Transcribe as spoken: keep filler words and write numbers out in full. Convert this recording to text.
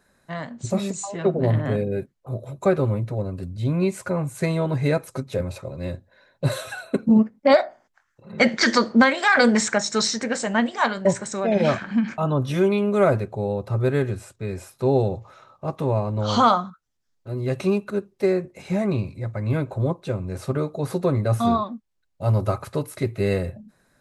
ね、そうで私のすよいとこなんね。て、ほ北海道のいとこなんてジンギスカン専用の部屋作っちゃいましたからね。うん。え、え、ちょっと何があるんですか？ちょっと教えてください。何があるんですか、そこに。いやいや、あの、じゅうにんぐらいでこう食べれるスペースと、あとはあの、はあの焼肉って部屋にやっぱ匂いこもっちゃうんで、それをこう外に出す、あ、うん。あの、ダクトつけて、